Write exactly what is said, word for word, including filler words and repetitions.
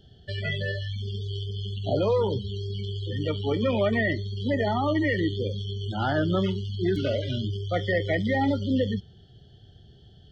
hello, എന്റെ പൊന്നു മോനെ, ഇന്ന് രാവിലെ എണീറ്റ് ഞാനൊന്നും ഇല്ല, പക്ഷെ കല്യാണത്തിന്റെ